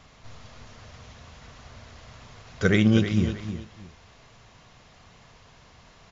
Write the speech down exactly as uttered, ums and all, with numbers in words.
Тройники.